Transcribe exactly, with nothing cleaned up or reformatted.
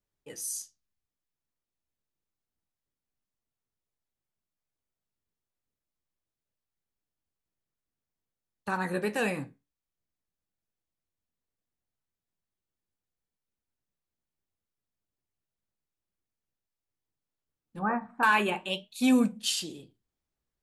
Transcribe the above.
Yes. Tá na Grã-Bretanha. Não é saia, é kilt.